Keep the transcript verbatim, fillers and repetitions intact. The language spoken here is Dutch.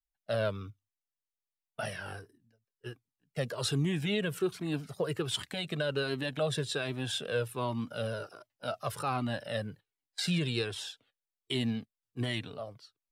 Um, maar ja, kijk, als er nu weer een vluchtelingen... Goh, ik heb eens gekeken naar de werkloosheidscijfers uh, van uh, uh, Afghanen en Syriërs in Nederland.